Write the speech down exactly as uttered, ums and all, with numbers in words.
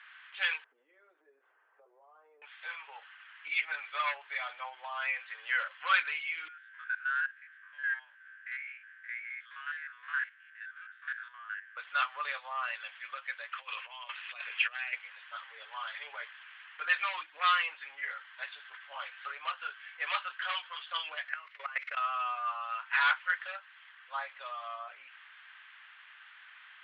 ten uses the lion symbol, even though there are no lions in Europe. Really, they use what the Nazis call a, a, a lion-like. It looks like a lion, but it's not really a lion. If you look at that coat of arms, it's like a dragon. It's not really a lion. Anyway, but there's no lions in Europe. That's just the point. So they must have, it must have come from somewhere else, like uh, Africa, like uh,